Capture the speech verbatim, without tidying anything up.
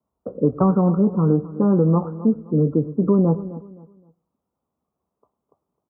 est engendré par le sol morphisme de Fibonacci.